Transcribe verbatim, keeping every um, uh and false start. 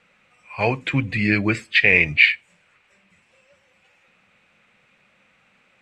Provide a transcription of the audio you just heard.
How to deal with change.